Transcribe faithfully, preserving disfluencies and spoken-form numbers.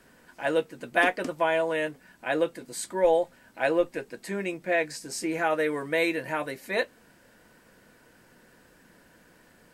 I looked at the back of the violin. I looked at the scroll. I looked at the tuning pegs to see how they were made and how they fit.